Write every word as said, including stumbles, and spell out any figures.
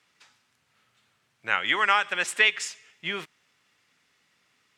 Now, you are not the mistakes you've